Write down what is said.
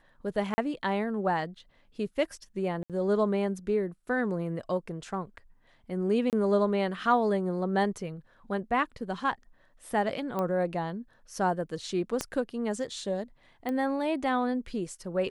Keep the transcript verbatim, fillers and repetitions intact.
With a heavy iron wedge, he fixed the end of the little man's beard firmly in the oaken trunk, and leaving the little man howling and lamenting, went back to the hut, set it in order again, saw that the sheep was cooking as it should, and then lay down in peace to wait